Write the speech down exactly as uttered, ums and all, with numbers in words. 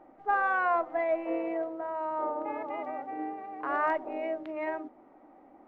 for thee, Lord. I give him